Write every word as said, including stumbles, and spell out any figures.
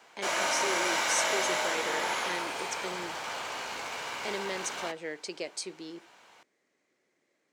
an absolutely exquisite writer, and it's been an immense pleasure to get to be